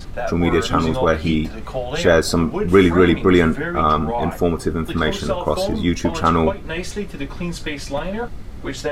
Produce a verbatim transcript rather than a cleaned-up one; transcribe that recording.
social media channels where he shares some really, really brilliant, um, informative information across his YouTube channel.